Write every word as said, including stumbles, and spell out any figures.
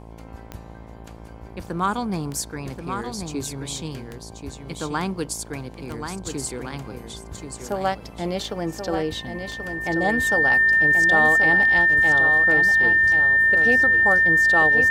If the model name screen if appears, name choose your machine. Appears, choose your if machine. The language screen appears, language choose your language. Choose your select language. Initial installation, select initial installation, and then select Install, then select M F L Pro Suite. The PaperPort install will